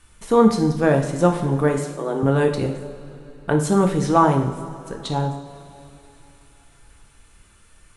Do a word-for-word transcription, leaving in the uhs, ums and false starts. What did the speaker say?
Thornton's verse is often graceful and melodious, and some of his lines, such as